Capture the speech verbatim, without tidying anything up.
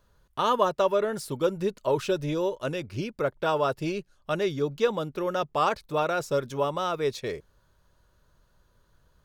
આ વાતાવરણ સુગંધિત ઔષધિઓ અને ઘી પ્રગટાવવાથી અને યોગ્ય મંત્રોના પાઠ દ્વારા સર્જવામાં આવે છે.